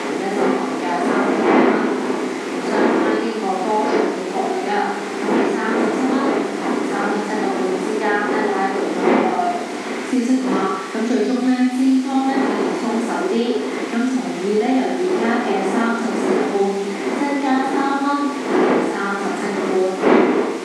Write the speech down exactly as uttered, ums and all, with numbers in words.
那種嘅三十蚊，上翻呢個多重嘅合約，咁係三十七蚊同三十七個半之間咧，睇下做咗個消息話，咁最終咧資方咧係鬆手啲，咁從而咧由而家嘅三十四個半增加三蚊。